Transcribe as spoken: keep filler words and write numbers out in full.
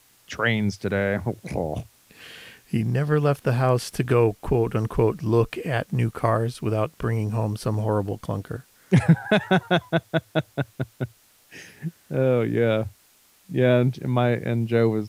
trains today. Oh. He never left the house to go, quote unquote, look at new cars without bringing home some horrible clunker. Oh yeah, yeah. And my and Joe was